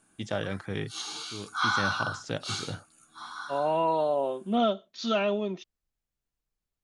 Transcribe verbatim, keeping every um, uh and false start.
一家人可以住一间 house 这样子。哦，那治安问题